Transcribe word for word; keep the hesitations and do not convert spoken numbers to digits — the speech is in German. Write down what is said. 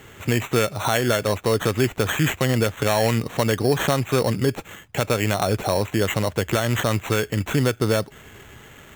Das nächste Highlight aus deutscher Sicht, das Skispringen der Frauen von der Großschanze und mit Katharina Althaus, die ja schon auf der kleinen Schanze im Teamwettbewerb